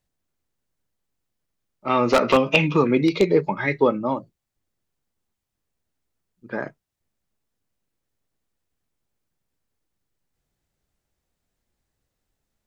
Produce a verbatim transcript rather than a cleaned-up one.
Ờ, dạ vâng, em vừa mới đi cách đây khoảng hai tuần thôi. Dạ.